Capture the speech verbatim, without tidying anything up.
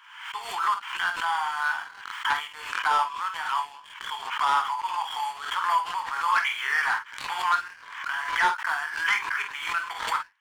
ตู้รถนานาไทยเดินตามแล้วเนี่ยเอาโซฟาเขาก็มาขอไปทดลองว่ามันก็ว่าดีเลยล่ะเพราะมันยักษ์เร่งขึ้นดีมันบกวน